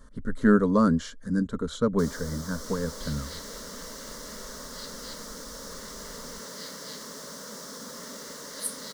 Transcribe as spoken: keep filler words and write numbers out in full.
He procured a lunch and then took a subway train halfway uptown.